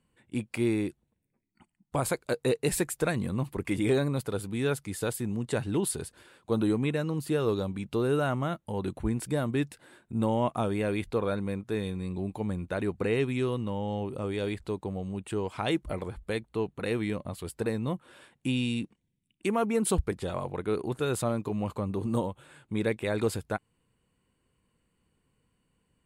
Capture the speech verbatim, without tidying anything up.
y que pasa, es extraño, ¿no? Porque llegan a nuestras vidas quizás sin muchas luces. Cuando yo miré anunciado Gambito de Dama o The Queen's Gambit, no había visto realmente ningún comentario previo, no había visto como mucho hype al respecto previo a su estreno, y, y más bien sospechaba, porque ustedes saben cómo es cuando uno mira que algo se está